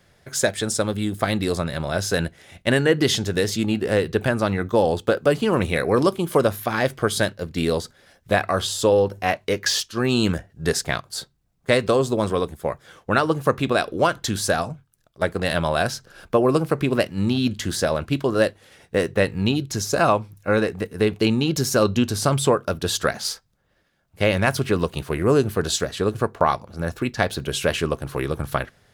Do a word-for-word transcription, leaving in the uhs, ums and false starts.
exceptions. Some of you find deals on the M L S, and and in addition to this, you need uh, it depends on your goals. But but hear me here. We're looking for the five percent of deals that are sold at extreme discounts. Okay, those are the ones we're looking for. We're not looking for people that want to sell, like in the M L S, but we're looking for people that need to sell, and people that that, that need to sell, or that they they need to sell due to some sort of distress. Okay, and that's what you're looking for. You're really looking for distress. You're looking for problems, and there are three types of distress you're looking for. You're looking to find